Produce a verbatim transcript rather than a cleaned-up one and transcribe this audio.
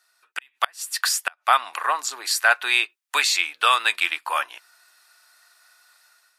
Припасть к стопам бронзовой статуи Посейдона Геликони.